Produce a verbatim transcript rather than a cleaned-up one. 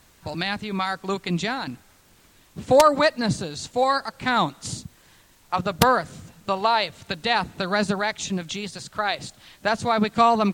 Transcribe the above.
Well, Matthew, Mark, Luke, and John. Four witnesses, four accounts of the birth, the life, the death, the resurrection of Jesus Christ. That's why we call them